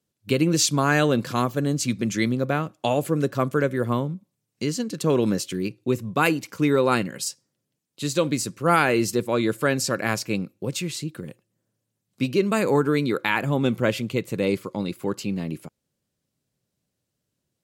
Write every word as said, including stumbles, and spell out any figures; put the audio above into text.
Getting the smile and confidence you've been dreaming about, all from the comfort of your home, isn't a total mystery with Byte clear aligners. Just don't be surprised if all your friends start asking, what's your secret? Begin by ordering your at-home impression kit today for only fourteen ninety-five dollars.